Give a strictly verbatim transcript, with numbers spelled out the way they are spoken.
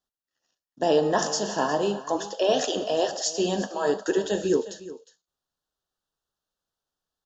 By in nachtsafari komst each yn each te stean mei it grutte wyld.